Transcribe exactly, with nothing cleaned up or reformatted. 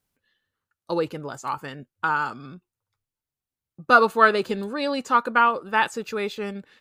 awakened less often. Um, but before they can really talk about that situation,